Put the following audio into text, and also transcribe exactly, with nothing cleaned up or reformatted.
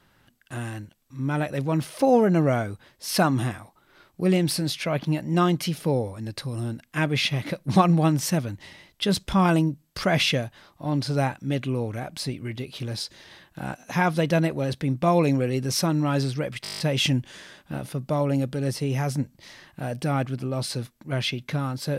And Malek, they've won four in a row somehow. Williamson striking at ninety-four in the tournament. Abhishek at one seventeen. Just piling pressure onto that middle order. Absolutely ridiculous. Uh, how have they done it? Well, it's been bowling, really. The Sunrisers' reputation uh, for bowling ability hasn't uh, died with the loss of Rashid Khan. So